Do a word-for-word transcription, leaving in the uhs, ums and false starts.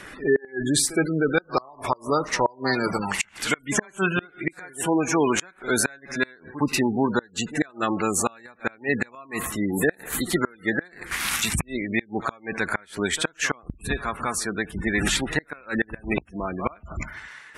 e, risklerinde de daha fazla çoğalmaya neden olacaktır. Birkaç, birkaç sonucu olacak. Özellikle Putin burada ciddi anlamda zayiat vermeye devam ettiğinde iki bölgede ciddi bir mukavemetle karşılaşacak. Şu an Kuzey Kafkasya'daki direnişin tekrar alevlenme ihtimali var.